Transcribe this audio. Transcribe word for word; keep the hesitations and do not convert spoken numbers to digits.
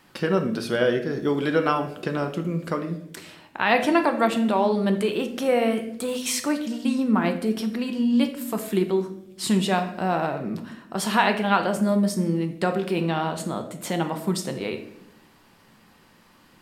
Kender den desværre ikke. Jo, lidt af navn. Kender du den, Karoline? Ej, jeg kender godt Russian Doll, men det er ikke, det er ikke, sgu ikke lige mig. Det kan blive lidt for flippet, synes jeg. Um, og så har jeg generelt også noget med sådan en dobbeltgænger og sådan noget. Det tænder mig fuldstændig af.